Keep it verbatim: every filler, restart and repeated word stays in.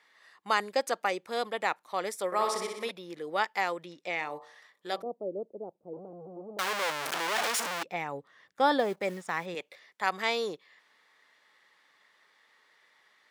มันก็จะไปเพิ่มระดับคอเลสเตอรอลชนิดไม่ดีหรือว่า แอล ดี แอล แล้วก็ไปลดระดับไขมันดีให้น้อยลงหรือว่า เอช ดี แอล ก็เลยเป็นสาเหตุทำให้